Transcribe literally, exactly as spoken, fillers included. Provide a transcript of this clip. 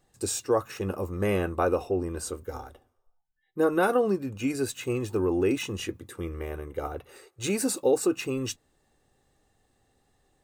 destruction of man by the holiness of God. Now, not only did Jesus change the relationship between man and God, Jesus also changed